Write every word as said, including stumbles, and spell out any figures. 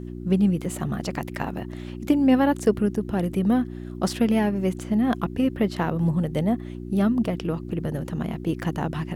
විනිවිද සමාජ කතිකාව. ඉතින් මෙවරත් සුපුරුදු පරිදිම ඔස්ට්‍රේලියාවේ වෙච්චෙන අපේ ප්‍රජාව මුහුණ දෙන යම් ගැටලුවක් පිළිබඳව තමයි අපි කතා බහ